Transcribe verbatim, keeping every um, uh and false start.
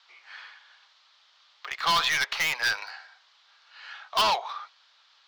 But he calls you to Canaan. Oh,